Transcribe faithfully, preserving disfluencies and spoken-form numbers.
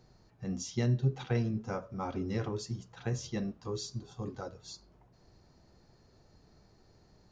en ciento treinta marineros y trescientos soldados.